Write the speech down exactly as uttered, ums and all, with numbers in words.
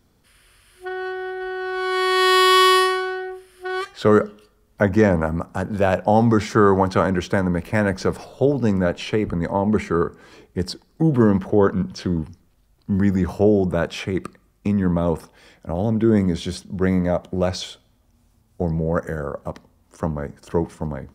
So again, I'm, I, that embouchure, once I understand the mechanics of holding that shape in the embouchure, it's uber important to really hold that shape in your mouth. And all I'm doing is just bringing up less or more air up from my throat, from my